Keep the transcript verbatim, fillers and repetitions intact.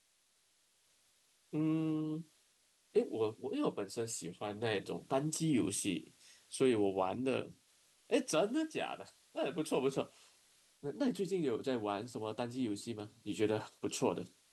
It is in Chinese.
嗯，诶，我我因为我本身喜欢那种单机游戏，所以我玩的，诶，真的假的？那也不错不错。那那你最近有在玩什么单机游戏吗？你觉得不错的？